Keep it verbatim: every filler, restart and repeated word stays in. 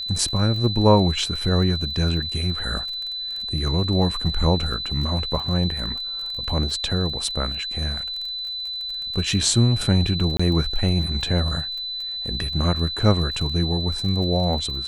In spite of the blow which the fairy of the desert gave her, the yellow dwarf compelled her to mount behind him upon his terrible Spanish cat. But she soon fainted away with pain and terror, and did not recover till they were within the walls of his